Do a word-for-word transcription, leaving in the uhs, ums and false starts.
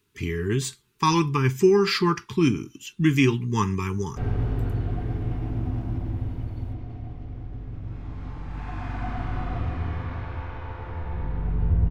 appears, followed by four short clues, revealed one by one.